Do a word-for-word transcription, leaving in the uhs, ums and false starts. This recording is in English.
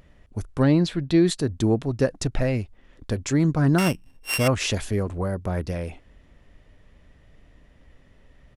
With brains reduced, a doable debt to pay, to dream by night, while Sheffield wear by day.